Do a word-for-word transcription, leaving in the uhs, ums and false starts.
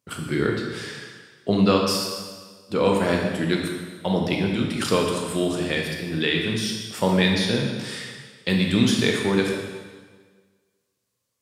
gebeurt. Omdat de overheid natuurlijk allemaal dingen doet die grote gevolgen heeft in de levens van mensen. En die doen ze tegenwoordig